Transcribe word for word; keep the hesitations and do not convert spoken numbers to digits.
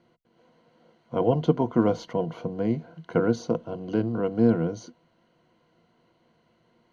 I want to book a restaurant for me, Carissa and Lynn Ramirez.